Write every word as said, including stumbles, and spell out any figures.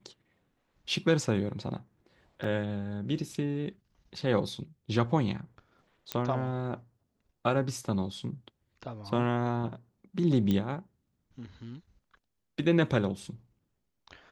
Şıkları sayıyorum sana. Ee, birisi şey olsun. Japonya. Tamam. Sonra Arabistan olsun. Tamam. Sonra bir Libya. Hı hı. Bir de Nepal olsun.